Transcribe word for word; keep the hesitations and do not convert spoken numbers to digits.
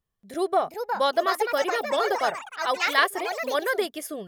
ଧ୍ରୁବ, ବଦମାସି କରିବା ବନ୍ଦ କର ଆଉ କ୍ଲାସ୍‌ରେ ମନ ଦେଇକି ଶୁଣ୍।